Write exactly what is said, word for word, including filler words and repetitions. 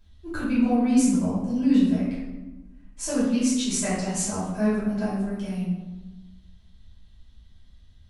could be more reasonable than Ludovic. So at least she said to herself over and over again.